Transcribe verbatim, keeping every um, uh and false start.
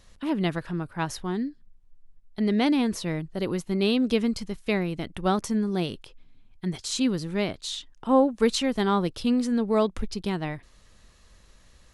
I have never come across one. And the men answered that it was the name given to the fairy that dwelt in the lake, and that she was rich, oh, richer than all the kings in the world put together.